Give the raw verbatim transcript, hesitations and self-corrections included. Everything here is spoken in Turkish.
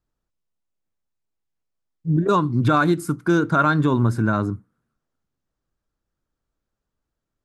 Biliyorum, Cahit Sıtkı Tarancı olması lazım.